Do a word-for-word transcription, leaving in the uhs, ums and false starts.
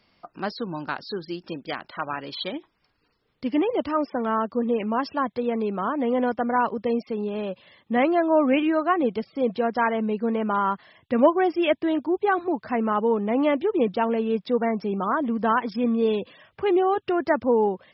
မဆုမွန်ကစုစည်းတင်ပြထားပါတယ်ရှင်ဒီကနေ့၂၀၁၅ခုနှစ်မတ်လ၁ရက်နေ့မှာနိုင်ငံတော်သမ္မတဦးသိန်းစိန်ရဲ့နိုင်ငံကိုရေဒီယိုကနေတဆင့်ပြောကြားတဲ့မိန့်ခွန်းထဲမှာဒီမိုကရေစီအသွင်ကူးပြောင်းမှုခိုင်မာဖို့နိုင်ငံပြုပြင်ပြောင်းလဲရေးကြိုးပမ်းချိန်မှာလူသားအရင်းမြစ်ဖွံ့ဖြိုးတိုးတက်ဖို့